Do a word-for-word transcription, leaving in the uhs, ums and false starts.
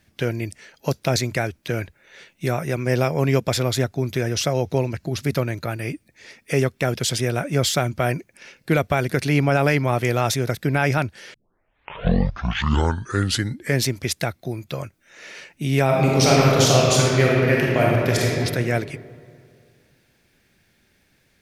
niin ottaisin käyttöön. Ja, ja meillä on jopa sellaisia kuntia, jossa O kolme kuusikymmentäviisi ei, ei ole käytössä siellä jossain päin. Kyläpäälliköt liimaa ja leimaa vielä asioita. Kyllä nämä ihan, ihan ensin, ensin pistää kuntoon. Ja niin kuin sanoin tuossa alussa, niin mieluummin etupainotteisesti kuin sitä jälki.